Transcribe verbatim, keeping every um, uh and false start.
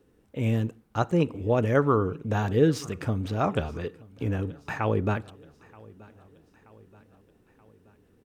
And I think whatever that is that comes out of it, you know, Howie back